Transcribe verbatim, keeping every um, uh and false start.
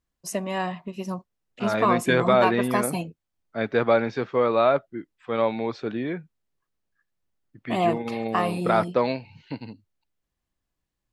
Essa é a minha refeição Aí principal, no assim, não dá pra ficar intervalinho, sem. a intervalinho você foi lá, pe- foi no almoço ali e pediu É, um aí, pratão.